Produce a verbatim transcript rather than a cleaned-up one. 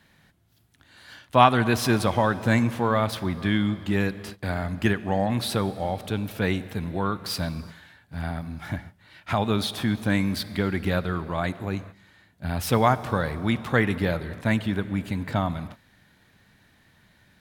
Father, this is a hard thing for us. We do get um, get it wrong so often, faith and works, and um, how those two things go together rightly. Uh, so I pray, we pray together. Thank you that we can come and